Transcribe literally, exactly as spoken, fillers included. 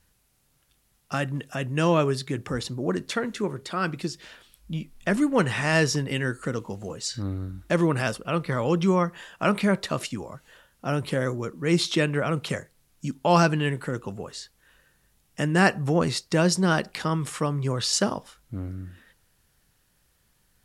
I'd, I'd know I was a good person. But what it turned to over time, because you, everyone has an inner critical voice. Mm. Everyone has. I don't care how old you are. I don't care how tough you are. I don't care what race, gender. I don't care. You all have an inner critical voice. And that voice does not come from yourself. Mm.